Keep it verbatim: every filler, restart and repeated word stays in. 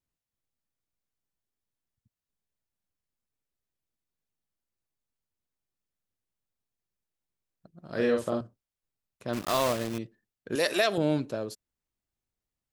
ايوه فاهم. كان اه يعني لا- لعبه ممتع بس.